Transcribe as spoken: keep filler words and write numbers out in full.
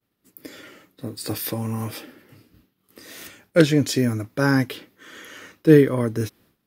That stuff falling off. As you can see on the back, they are the